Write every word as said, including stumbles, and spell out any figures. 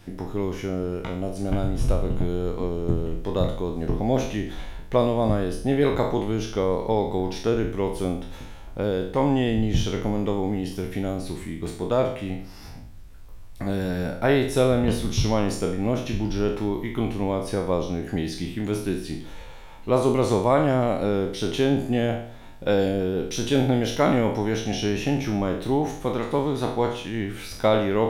Pochylono się nad zmianami stawek podatku od nieruchomości. Planowana jest niewielka podwyżka o około cztery procent. To mniej niż rekomendował minister finansów i gospodarki, a jej celem jest utrzymanie stabilności budżetu i kontynuacja ważnych miejskich inwestycji. Dla zobrazowania przeciętnie, przeciętne mieszkanie o powierzchni sześćdziesiąt metrów kwadratowych zapłaci w skali roku